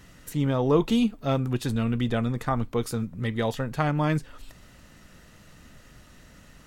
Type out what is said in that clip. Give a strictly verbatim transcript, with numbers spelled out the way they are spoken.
female Loki, um, which is known to be done in the comic books and maybe alternate timelines.